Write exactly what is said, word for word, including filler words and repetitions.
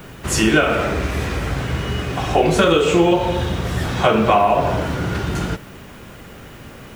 急了，红色的书很薄。